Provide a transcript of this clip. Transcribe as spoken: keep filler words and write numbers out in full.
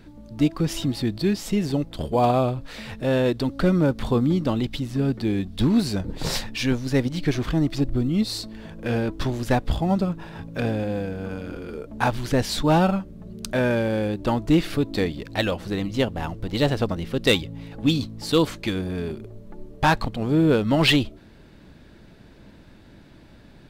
Deco Sims deux saison trois. Euh, donc comme promis dans l'épisode douze, je vous avais dit que je vous ferai un épisode bonus euh, pour vous apprendre euh, à vous asseoir euh, dans des fauteuils. Alors vous allez me dire, bah on peut déjà s'asseoir dans des fauteuils. Oui, sauf que pas quand on veut manger.